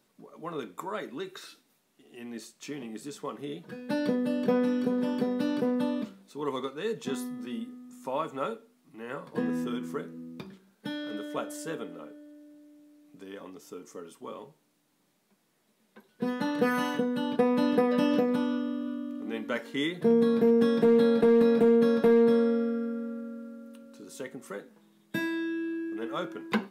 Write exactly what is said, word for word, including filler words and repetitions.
One of the great licks in this tuning is this one here. So what have I got there? Just the five note now on the third fret and the flat seven note there on the third fret as well. And then back here to the second fret and then open.